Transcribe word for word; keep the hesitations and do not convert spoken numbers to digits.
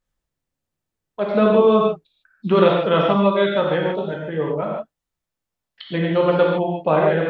मतलब जो रस, रसम वगैरह सब है वो तो घर पे ही होगा, लेकिन जो मतलब वो पार्टी